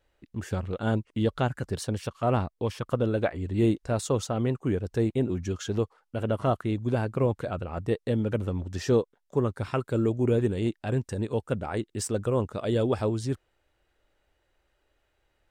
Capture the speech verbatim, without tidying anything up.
mushaar la'aan iyo qaar ka tirsan shaqaalaha oo shaqada laga ciiriyey taasoo saameyn ku yeelatay in uu joogsado dhaqdhaqaaqii gudaha garoonka aadan cadde ee magaalada muqdisho kulanka xalka loogu raadinayay arrintani oo ka dhacay isla garoonka ayaa waxaa wasiir